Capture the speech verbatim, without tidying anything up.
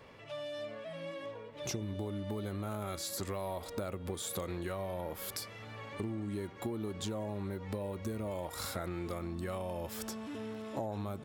چون بلبل مست راه در بستان یافت، روی گل و جام باده را خندان یافت. آمد